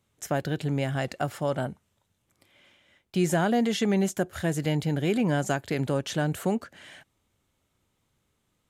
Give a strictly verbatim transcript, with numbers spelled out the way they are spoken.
Zweidrittelmehrheit erfordern. Die saarländische Ministerpräsidentin Rehlinger sagte im Deutschlandfunk,